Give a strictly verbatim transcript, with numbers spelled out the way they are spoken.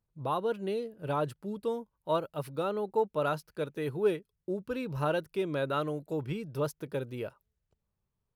बाबर ने राजपूतों और अफ़गानों को परास्त करते हुए ऊपरी भारत के मैदानों को भी ध्वस्त कर दिया।